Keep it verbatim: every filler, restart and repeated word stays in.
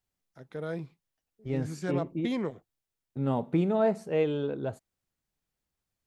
Ah, caray. Y, en, Ese se llama y, y, pino. No, pino es el, la